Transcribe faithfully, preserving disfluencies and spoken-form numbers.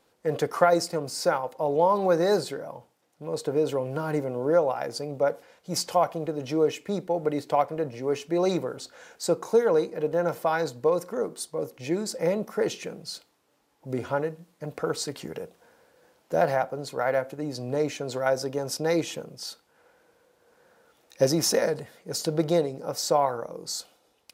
and to Christ himself, along with Israel. Most of Israel not even realizing, but he's talking to the Jewish people, but he's talking to Jewish believers. So clearly it identifies both groups, both Jews and Christians, will be hunted and persecuted. That happens right after these nations rise against nations. As he said, it's the beginning of sorrows.